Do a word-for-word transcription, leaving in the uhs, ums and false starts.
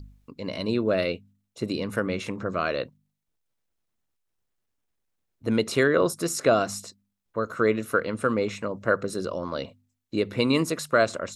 in any way to the information provided. The materials discussed were created for informational purposes only. The opinions expressed are